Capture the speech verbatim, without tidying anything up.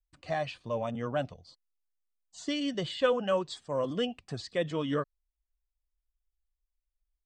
cash flow on your rentals. See the show notes for a link to schedule your